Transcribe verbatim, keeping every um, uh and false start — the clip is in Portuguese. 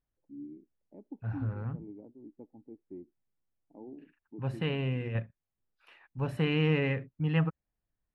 que é possível, tá Aham. ligado? Isso acontecer. Ou você já. Você, você me lembrou.